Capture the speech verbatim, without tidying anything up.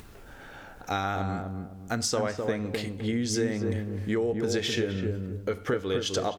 Um, and so and I so think, I think using, using your position, position of privilege to